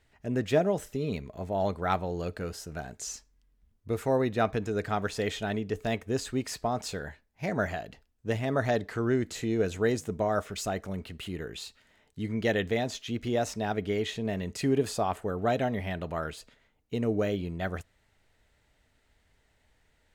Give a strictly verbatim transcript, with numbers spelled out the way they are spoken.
and the general theme of all Gravel Locos events. Before we jump into the conversation, I need to thank this week's sponsor, Hammerhead. The Hammerhead Karoo two has raised the bar for cycling computers. You can get advanced G P S navigation and intuitive software right on your handlebars in a way you never thought.